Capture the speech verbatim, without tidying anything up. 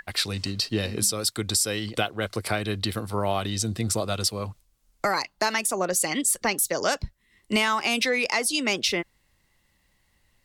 actually did. Yeah, mm-hmm. so it's good to see that replicated, different varieties and things like that as well. All right, that makes a lot of sense. Thanks, Philip. Now, Andrew, as you mentioned,